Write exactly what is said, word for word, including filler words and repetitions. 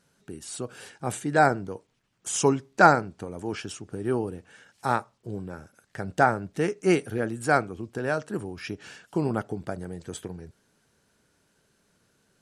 spesso affidando soltanto la voce superiore a una cantante e realizzando tutte le altre voci con un accompagnamento strumentale.